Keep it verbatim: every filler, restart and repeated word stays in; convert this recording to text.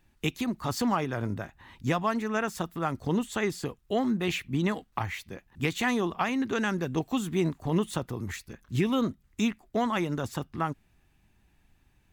Ekim-Kasım aylarında yabancılara satılan konut sayısı on beş bini aştı. Geçen yıl aynı dönemde dokuz bin konut satılmıştı. Yılın ilk on ayında satılan